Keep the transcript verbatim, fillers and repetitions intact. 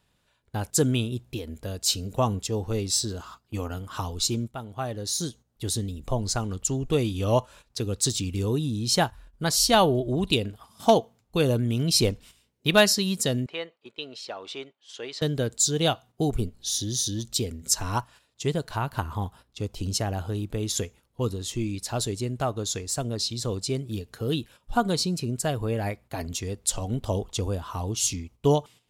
那正面一点的情况就会是有人好心办坏了事，就是你碰上了猪队友，这个自己留意一下。那下午五点后贵人明显，礼拜四一整天一定小心随身的资料物品时时检查，觉得卡卡齁就停下来喝一杯水，或者去茶水间倒个水，上个洗手间也可以，换个心情再回来，感觉从头就会好许多。